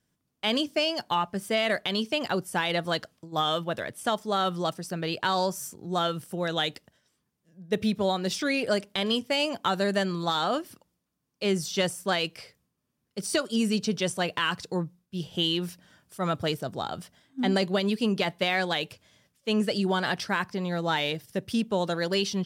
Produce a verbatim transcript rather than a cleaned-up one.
anything opposite or anything outside of like love, whether it's self-love, love for somebody else, love for like the people on the street, like anything other than love is just like, it's so easy to just like act or behave from a place of love. Mm-hmm. And like when you can get there, like things that you want to attract in your life, the people, the relationships,